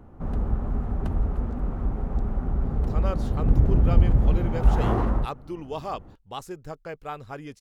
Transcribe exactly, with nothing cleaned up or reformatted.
থানার শান্তিপুর গ্রামের ফলের ব্যবসায়ী আব্দুল ওয়াহাব বাসের ধাক্কায় প্রাণ হারিয়েছেন।